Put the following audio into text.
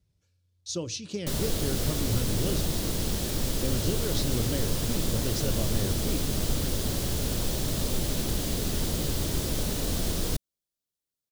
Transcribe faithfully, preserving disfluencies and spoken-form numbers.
So she can't get there coming behind Elizabeth. It was interesting with Mayor Pete, what they said about Mayor Pete.